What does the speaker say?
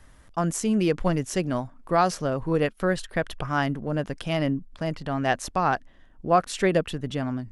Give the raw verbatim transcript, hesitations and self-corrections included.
On seeing the appointed signal, Groslow, who had at first crept behind one of the cannon planted on that spot, walked straight up to the gentleman.